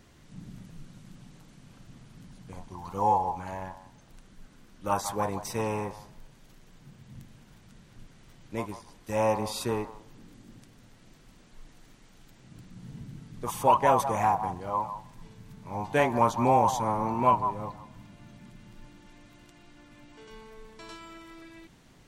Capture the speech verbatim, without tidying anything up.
It's been through it all, man. Blood, sweat, and tears. Niggas dead and shit. The fuck else could happen, yo? I don't think once more, son. Mother, yo.